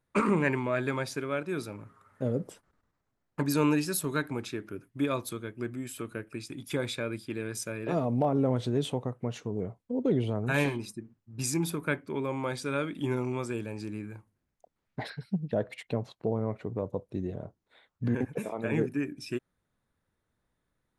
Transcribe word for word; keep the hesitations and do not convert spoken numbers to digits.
Hani mahalle maçları vardı ya o zaman. Evet. Biz onları işte sokak maçı yapıyorduk. Bir alt sokakla, bir üst sokakla, işte iki aşağıdakiyle vesaire. Ha, mahalle maçı değil sokak maçı oluyor. O da güzelmiş. Aynen işte bizim sokakta olan maçlar abi inanılmaz eğlenceliydi. Ya küçükken futbol oynamak çok daha tatlıydı ya. Büyüyünce hani bir Kanka de bir de şey